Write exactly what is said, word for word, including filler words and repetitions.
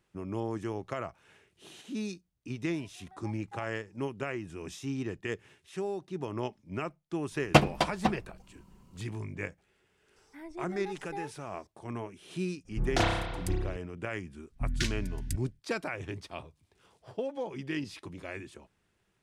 の農場から非遺伝子組み換えの大豆を仕入れて小規模の納豆製造を始めたっちゅう。自分でアメリカでさ、この非遺伝子組み換えの大豆集めんのむっちゃ大変ちゃう。ほぼ遺伝子組み換えでしょ。